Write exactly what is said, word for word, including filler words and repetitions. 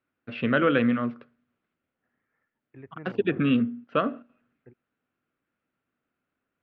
شمال ولا يمين قلت؟ الاتنين حاسس والله. الاتنين صح؟